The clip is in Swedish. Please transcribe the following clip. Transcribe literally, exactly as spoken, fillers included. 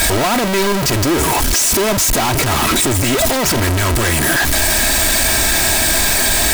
A lot of mailing to do. Stamps dot com is the ultimate no-brainer.